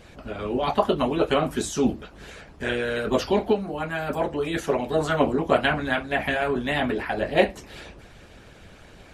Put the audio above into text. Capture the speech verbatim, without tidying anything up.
واعتقد موجوده كمان في السوق. أه بشكركم، وانا برضو ايه في رمضان زي ما بقول لكم هنعمل نعمل نعمل حلقات